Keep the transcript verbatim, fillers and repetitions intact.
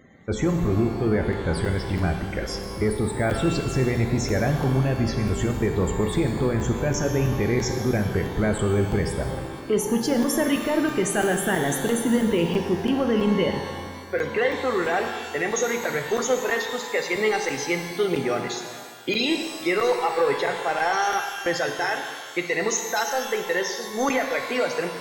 Producto de afectaciones climáticas. Estos casos se beneficiarán con una disminución de dos por ciento en su tasa de interés durante el plazo del préstamo. Escuchemos a Ricardo Quesada Salas, presidente ejecutivo del INDER. Pero en crédito rural tenemos ahorita recursos frescos que ascienden a seiscientos millones. Y quiero aprovechar para resaltar que tenemos tasas de intereses muy atractivas. Tenemos